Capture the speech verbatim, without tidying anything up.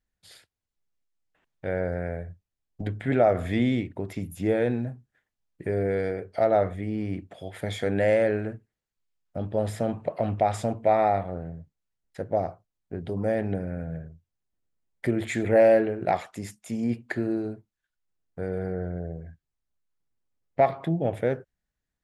euh, depuis la vie quotidienne euh, à la vie professionnelle, en pensant, en passant par, euh, je sais pas, le domaine euh, culturel, l'artistique, euh, partout en fait.